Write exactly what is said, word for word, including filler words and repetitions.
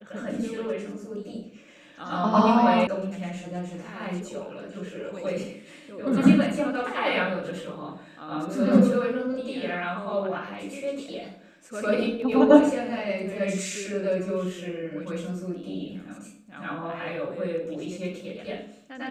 很低的维生素 D， 然后因为冬天实在是太久了，就是会就基本见不到太阳，有的时候啊，所以我缺维生素 D， 然后我还缺铁，所以我现在在吃的就是维生素 D， 然后还有会补一些铁片。那